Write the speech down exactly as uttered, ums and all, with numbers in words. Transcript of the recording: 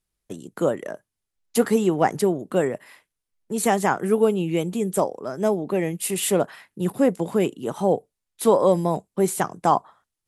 一个人，就可以挽救五个人。你想想，如果你原定走了，那五个人去世了，你会不会以后做噩梦会想到